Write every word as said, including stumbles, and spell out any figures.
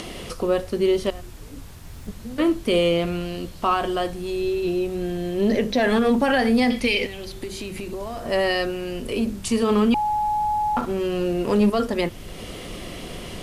Ho scoperto di recente. Ovviamente mh, parla di, mh, cioè non, non parla di niente nello specifico, ehm, i- ci sono ogni, mh, ogni volta viene